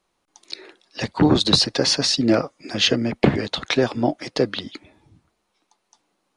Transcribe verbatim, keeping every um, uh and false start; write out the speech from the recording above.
La cause de cet assassinat n'a jamais pu être clairement établie.